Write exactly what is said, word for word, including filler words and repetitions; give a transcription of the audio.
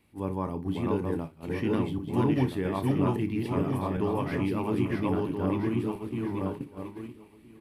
Varvara buzila dela, arena buzila, afla editia, adoa, și ava, și ava,